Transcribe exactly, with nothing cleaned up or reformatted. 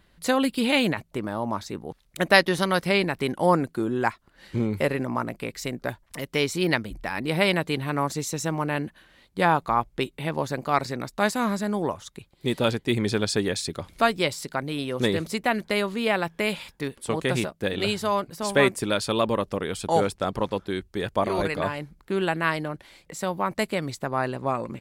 Se olikin Heinättimen oma sivu. Ja täytyy sanoa, että Heinätin on kyllä hmm. erinomainen keksintö, ettei siinä mitään. Ja Heinätinhän on siis se semmoinen jääkaappi hevosen karsinasta, tai saahan sen uloskin. Niin, tai sitten ihmiselle se Jessica. Tai Jessica, niin just. Niin. Sitä nyt ei ole vielä tehty. Se on mutta kehitteillä. Se, niin se on, se on sveitsiläisessä vaan laboratoriossa oh. työstään prototyyppiä paraikaa. Juuri näin, kyllä näin on. Se on vaan tekemistä vaille valmi.